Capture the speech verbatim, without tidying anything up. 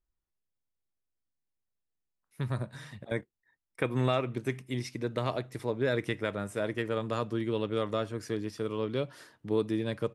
Yani kadınlar bir tık ilişkide daha aktif olabilir erkeklerdense. Erkeklerden daha duygulu olabiliyor, daha çok söyleyecek şeyler olabiliyor. Bu dediğine